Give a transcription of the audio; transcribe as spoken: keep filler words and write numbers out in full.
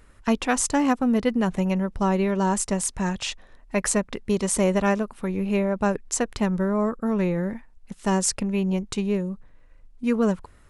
I trust I have omitted nothing in reply to your last despatch, except it be to say that I look for you here about September or earlier, if that's convenient to you. You will have